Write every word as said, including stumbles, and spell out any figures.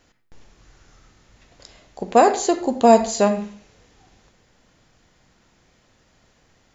купаться купаться